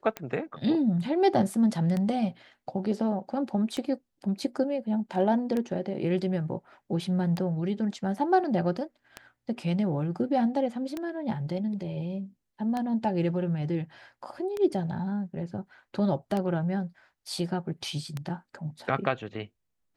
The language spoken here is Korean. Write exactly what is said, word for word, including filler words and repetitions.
똑같은데 그거? 음 헬멧 안 쓰면 잡는데 거기서 그냥 범칙이 범칙금이 그냥 달라는 대로 줘야 돼요. 예를 들면 뭐 오십만 동 우리 돈으로 치면 한 삼만 원 내거든. 근데 걔네 월급이 한 달에 삼십만 원이 안 되는데 삼만 원 딱 이래 버리면 애들 큰일이잖아. 그래서 돈 없다 그러면 지갑을 뒤진다 경찰이. 깎아주지.